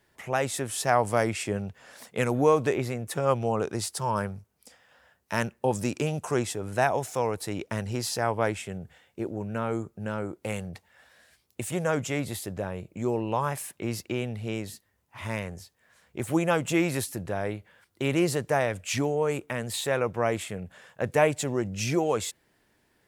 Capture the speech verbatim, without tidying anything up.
place of salvation in a world that is in turmoil at this time, and of the increase of that authority and his salvation, it will know no end. If you know Jesus today, your life is in his hands. If we know Jesus today, it is a day of joy and celebration, a day to rejoice.